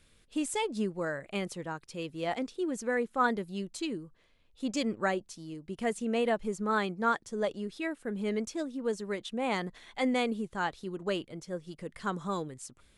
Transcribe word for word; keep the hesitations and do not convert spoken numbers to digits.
"He said you were," answered Octavia, "and he was very fond of you too. He didn't write to you because he made up his mind not to let you hear from him until he was a rich man, and then he thought he would wait until he could come home and support."